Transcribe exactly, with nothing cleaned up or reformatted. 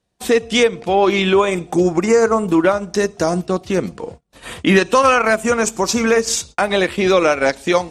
hace tiempo y lo encubrieron durante tanto tiempo. Y de todas las reacciones posibles han elegido la reacción